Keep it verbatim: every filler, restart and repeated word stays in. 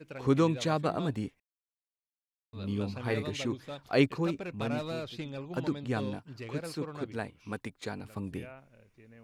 ꯈꯨꯗꯣꯡꯆꯥꯕ ꯑꯃꯗꯤ ꯅꯤꯌꯣꯝ ꯍꯥꯏꯔꯒꯁꯨ ꯑꯩꯈꯣꯏ ꯃꯅꯤꯄꯨꯔꯗꯗꯤ ꯑꯗꯨꯛ ꯌꯥꯝꯅ ꯈꯨꯠꯁꯨ ꯈꯨꯠꯂꯥꯏ ꯃꯇꯤꯛ ꯆꯥꯅ ꯐꯪꯗꯦ꯫